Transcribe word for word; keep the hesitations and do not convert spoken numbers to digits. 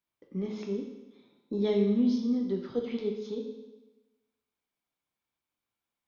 Nestlé y a une usine de produits laitiers.